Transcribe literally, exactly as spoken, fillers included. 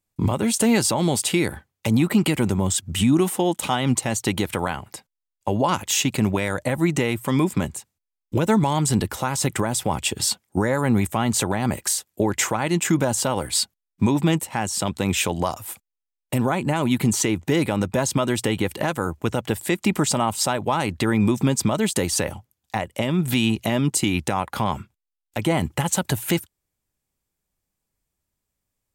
Mother's Day is almost here, and you can get her the most beautiful time-tested gift around. A watch she can wear every day for movement. Whether mom's into classic dress watches, rare and refined ceramics, or tried-and-true bestsellers, Movement has something she'll love. And right now you can save big on the best Mother's Day gift ever with up to fifty percent off site-wide during Movement's Mother's Day sale at M V M T dot com. Again, that's up to fifty percent.